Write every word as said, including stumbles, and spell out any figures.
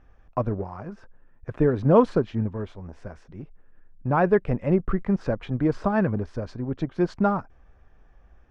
Otherwise, if there is no such universal necessity, neither can any preconception be a sign of a necessity which exists not.